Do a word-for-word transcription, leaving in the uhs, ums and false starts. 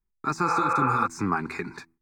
Was hast du auf dem Herzen, mein Kind?